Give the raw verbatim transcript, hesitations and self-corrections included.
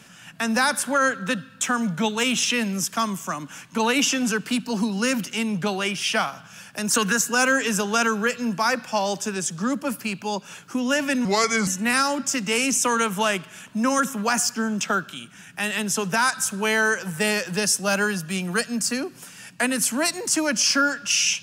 And that's where the term Galatians come from. Galatians are people who lived in Galatia. And so this letter is a letter written by Paul to this group of people who live in what is now today sort of like northwestern Turkey. And, and so that's where the, this letter is being written to. And it's written to a church